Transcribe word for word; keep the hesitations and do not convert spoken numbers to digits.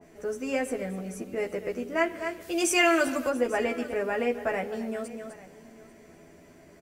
Estos días en el municipio de Tepetitlán iniciaron los grupos de ballet y preballet para niños.